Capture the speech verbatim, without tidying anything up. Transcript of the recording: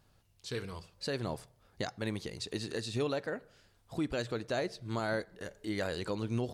zeven komma vijf. zeven komma vijf. Ja, ben ik met je eens. Het is, het is heel lekker. Goede prijs-kwaliteit. Maar ja, je kan natuurlijk nog